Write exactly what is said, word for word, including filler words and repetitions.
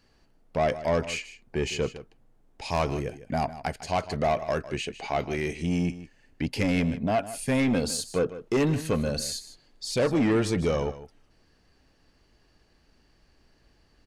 by Archbishop Paglia. Now, I've talked about Archbishop Paglia. He became not famous, but infamous several years ago